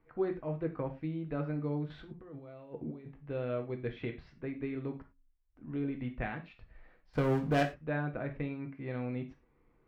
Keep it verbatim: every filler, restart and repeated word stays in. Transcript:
liquid of the coffee doesn't go super well with the with the chips. They they look really detached. So that that I think you know needs